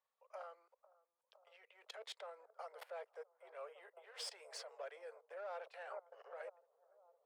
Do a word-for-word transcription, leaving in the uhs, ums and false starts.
um, you you touched on, on the fact that, you know, you're you're seeing somebody and they're out of town, right?